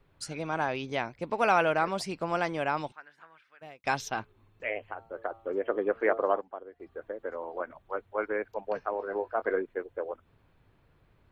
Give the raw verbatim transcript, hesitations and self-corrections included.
O sea, qué maravilla. Qué poco la valoramos y cómo la añoramos cuando estamos fuera de casa. Exacto, exacto. Y eso que yo fui a probar un par de sitios, ¿eh? Pero bueno, vuelves con buen sabor de boca, pero dices que bueno.